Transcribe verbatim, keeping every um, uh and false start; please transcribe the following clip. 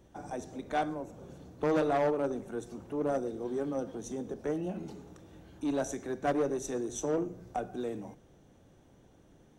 A explicarnos toda la obra de infraestructura del gobierno del presidente Peña y la secretaria de Sede Sol al Pleno.